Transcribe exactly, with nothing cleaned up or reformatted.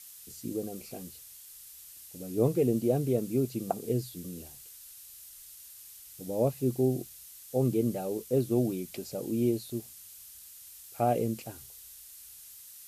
isiwe namhlanje ngoba yonke lento ihambi ihambi yothi ngqo ezwini lakhe ngoba wafika ongendawo ezowexisa uYesu pha enhlango